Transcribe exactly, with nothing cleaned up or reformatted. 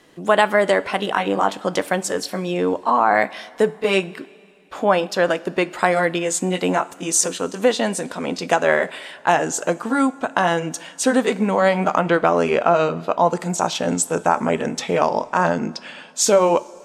whatever their petty ideological differences from you are, the big point or like the big priority is knitting up these social divisions and coming together as a group and sort of ignoring the underbelly of all the concessions that that might entail. And so